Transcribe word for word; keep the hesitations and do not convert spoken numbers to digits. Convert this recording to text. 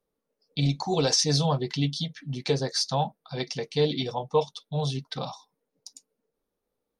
Il court la saison avec l'équipe du Kazakhstan avec laquelle il remporte onze victoires.